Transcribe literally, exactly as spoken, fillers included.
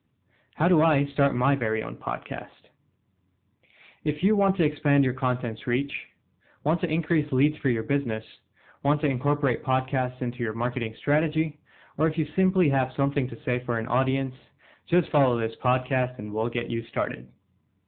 How do I start my very own podcast? If you want to expand your content's reach, want to increase leads for your business, want to incorporate podcasts into your marketing strategy, or if you simply have something to say for an audience, just follow this podcast and we'll get you started.